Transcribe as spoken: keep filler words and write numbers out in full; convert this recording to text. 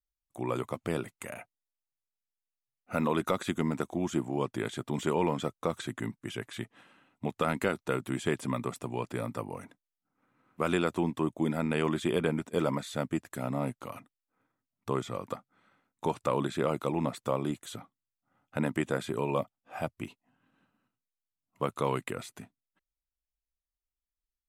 Kulla, joka pelkää. Hän oli kaksikymmentäkuusivuotias ja tunsi olonsa kaksikymppiseksi, mutta hän käyttäytyi seitsemäntoistavuotiaan tavoin. Välillä tuntui, kuin hän ei olisi edennyt elämässään pitkään aikaan. Toisaalta, kohta olisi aika lunastaa liksa. Hänen pitäisi olla happy. Vaikka oikeasti.